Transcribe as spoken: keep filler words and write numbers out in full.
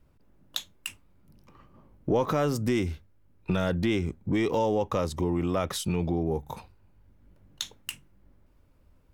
Workers' day na day wey all workers go relax no go work.